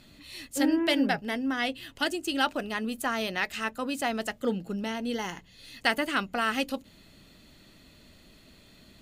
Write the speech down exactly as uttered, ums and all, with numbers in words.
ฉันเป็นแบบนั้นไหมเพราะจริงๆแล้วผลงานวิจัยนะคะก็วิจัยมาจากกลุ่มคุณแม่นี่แหละแต่ถ้าถามปลาให้ทบ